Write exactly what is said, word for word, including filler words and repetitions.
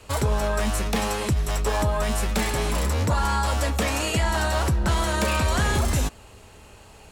Born to be, born to be wild and free.